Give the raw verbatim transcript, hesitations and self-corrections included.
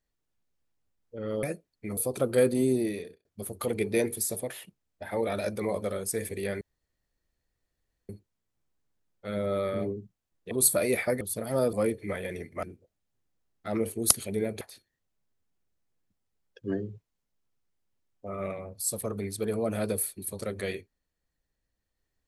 آه، أنا الفترة الجاية دي بفكر جدا في السفر. بحاول على قد ما أقدر أسافر يعني. أه مم. يعني بص في أي حاجة بصراحة، أنا لغاية ما يعني ما أعمل فلوس تخليني أبدأ. تمام. آه، السفر بالنسبة لي هو الهدف الفترة الجاية.